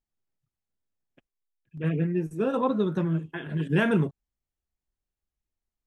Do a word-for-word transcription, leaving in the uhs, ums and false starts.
ده بالنسبه لي برضه، انت احنا مش بنعمل